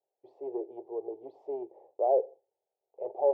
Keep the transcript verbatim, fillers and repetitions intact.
You see the evil in me. You see, right? And Paul